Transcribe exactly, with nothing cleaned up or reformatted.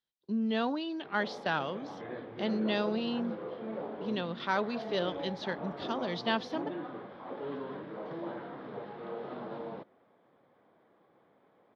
Knowing ourselves and knowing, you know, how we feel in certain colors. Now, if somebody